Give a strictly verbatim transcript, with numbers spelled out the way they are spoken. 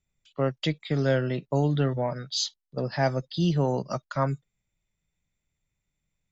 Particularly older ones will have a keyhole accompanying.